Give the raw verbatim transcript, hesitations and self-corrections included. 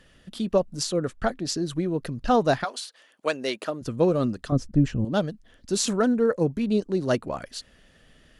To keep up this sort of practices, we will compel the House, when they come to vote on the constitutional amendment, to surrender obediently likewise.